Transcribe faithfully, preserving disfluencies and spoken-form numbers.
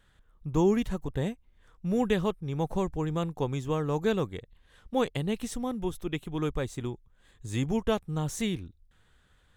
দৌৰি থাকোঁতে মোৰ দেহত নিমখৰ পৰিমাণ কমি যোৱাৰ লগে লগে মই এনে কিছুমান বস্তু দেখিবলৈ পাইছিলোঁ যিবোৰ তাত নাছিল।